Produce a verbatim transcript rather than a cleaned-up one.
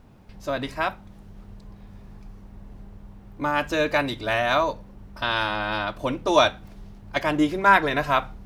สวัสดีครับมาเจอกันอีกแล้วผลตรวจอาการดีขึ้นมากเลยนะครับ